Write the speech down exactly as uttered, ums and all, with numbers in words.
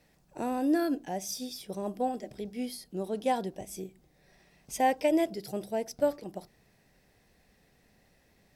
Un homme assis sur un banc d'abribus me regarde passer. Sa canette de trente-trois Export l'emporte.